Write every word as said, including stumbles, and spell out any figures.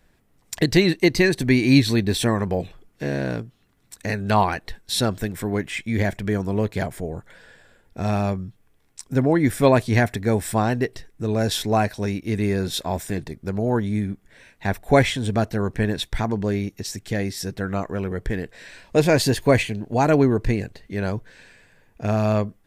it, te- it tends to be easily discernible uh, and not something for which you have to be on the lookout for. Um, the more you feel like you have to go find it, the less likely it is authentic. The more you have questions about their repentance, probably it's the case that they're not really repentant. Let's ask this question: why do we repent? You know, uh,